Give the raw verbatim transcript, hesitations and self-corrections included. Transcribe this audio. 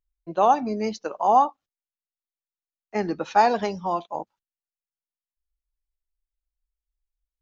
Gean dei minister ôf en de befeiliging hâldt op.